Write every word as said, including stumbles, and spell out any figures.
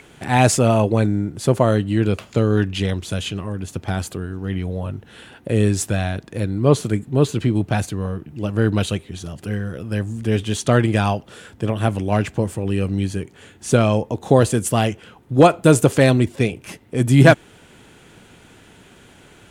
as uh, when so far you're the third jam session artist to pass through Radio One, is that, and most of the most of the people who pass through are very much like yourself. They're they're they're just starting out. They don't have a large portfolio of music, so of course it's like, what does the family think? Do you have